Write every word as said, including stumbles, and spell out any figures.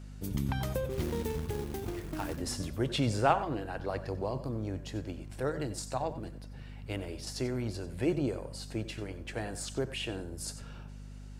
Hi, this is Richie Zalon, and I'd like to welcome you to the third installment in a series of videos featuring transcriptions